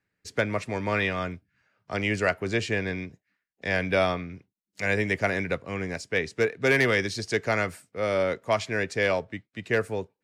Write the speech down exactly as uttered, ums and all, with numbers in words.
spend much more money on on user acquisition, and and um and I think they kind of ended up owning that space. But but anyway, this is just a kind of uh, cautionary tale. Be be careful